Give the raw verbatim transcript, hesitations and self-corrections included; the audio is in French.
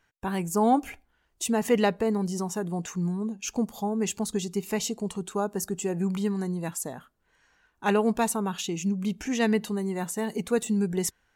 Par exemple, tu m'as fait de la peine en disant ça devant tout le monde, je comprends, mais je pense que j'étais fâchée contre toi parce que tu avais oublié mon anniversaire. Alors on passe un marché, je n'oublie plus jamais ton anniversaire et toi tu ne me blesses pas.